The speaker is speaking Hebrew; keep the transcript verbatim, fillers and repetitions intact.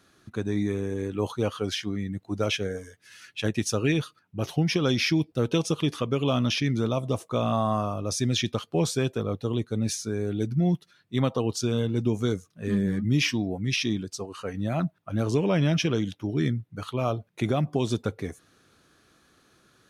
כדי להוכיח איזושהי נקודה ש... שהייתי צריך. בתחום של האישות, אתה יותר צריך להתחבר לאנשים, זה לאו דווקא לשים איזושהי תחפושת, אלא יותר להיכנס לדמות, אם אתה רוצה לדובב mm-hmm. מישהו או מישהי לצורך העניין. אני אחזור לעניין של האלתורים בכלל, כי גם פה זה תקף.